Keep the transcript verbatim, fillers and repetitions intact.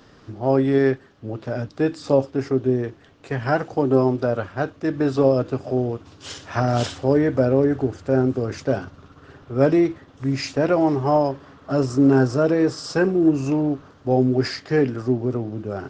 های متعدد ساخته شده که هر کدام در حد بضاعت خود حرف‌های برای گفتن داشتند، ولی بیشتر آنها از نظر سه موضوع با مشکل روبرو بودند.